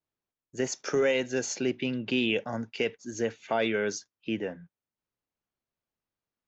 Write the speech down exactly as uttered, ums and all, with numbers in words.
They sprayed the sleeping gear and kept their fires hidden.